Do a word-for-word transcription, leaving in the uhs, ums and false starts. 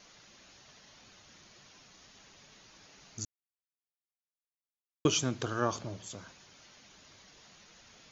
точно трахнулся